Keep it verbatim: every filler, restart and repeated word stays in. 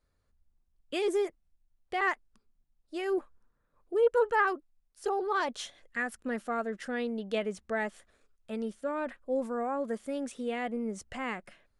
Isn't that you weep about so much? Asked my father, trying to get his breath, and he thought over all the things he had in his pack.